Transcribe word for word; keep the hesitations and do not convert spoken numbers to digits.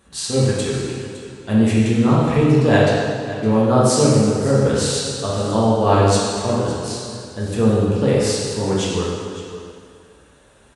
servitude, and if you do not pay the debt, you are not serving the purpose of an all-wise providence and filling the place for which you were